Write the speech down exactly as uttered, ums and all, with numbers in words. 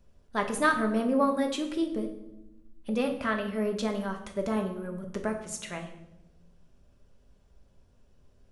Like as not, her mammy won't let you keep it. And Aunt Connie hurried Jenny off to the dining room with the breakfast tray.